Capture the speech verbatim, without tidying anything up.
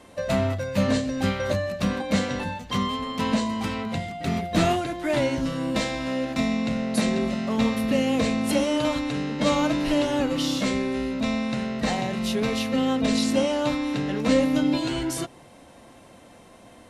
Church rummage sale, and with the means